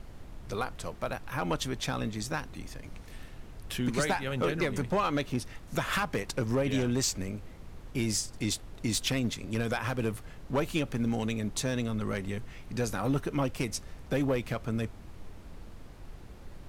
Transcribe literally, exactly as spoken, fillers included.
the laptop. But how much of a challenge is that, do you think? To because radio that, in general, yeah, the point I'm making is the habit of radio yeah. listening is is is changing. You know, that habit of waking up in the morning and turning on the radio. It does now. I look at my kids. They wake up and they